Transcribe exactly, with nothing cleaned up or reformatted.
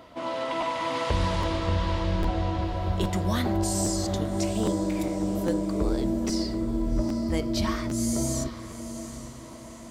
It wants to take the good, the just,